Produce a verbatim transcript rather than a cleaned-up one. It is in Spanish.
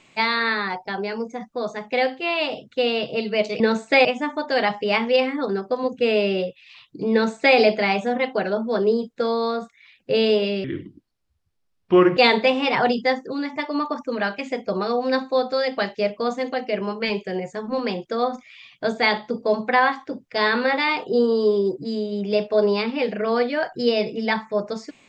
ya cambia muchas cosas. Creo que, que el ver, no sé, esas fotografías viejas, a uno como que, no sé, le trae esos recuerdos bonitos, eh, que Por, antes era, ahorita uno está como acostumbrado a que se toma una foto de cualquier cosa en cualquier momento. En esos momentos, o sea, tú comprabas tu cámara y, y le ponías el rollo y, el- y la foto